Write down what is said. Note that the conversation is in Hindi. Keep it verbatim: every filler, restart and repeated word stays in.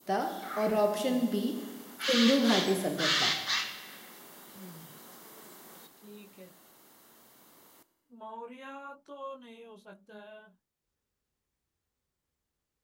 द और ऑप्शन बी सिंधु घाटी सभ्यता। ठीक है, मौर्य तो नहीं हो सकता है।